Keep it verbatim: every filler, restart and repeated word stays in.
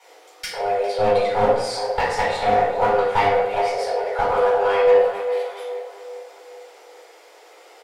It's only because that's actually one of my favourite pieces that we've got on at the moment.